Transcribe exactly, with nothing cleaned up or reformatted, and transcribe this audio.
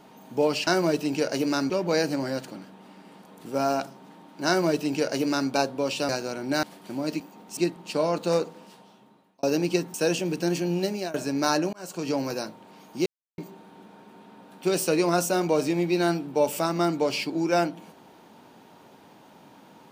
باشه، نه حمایت این که اگه من باید حمایت کنه و نه حمایت این که اگه من بد باشم دارم، نه حمایت که چهار تا آدمی که سرشون به تنشون نمیارزه، معلوم از کجا اومدن، یه تو استادیوم هستن، بازی میبینن، با فهمن، با شعورن،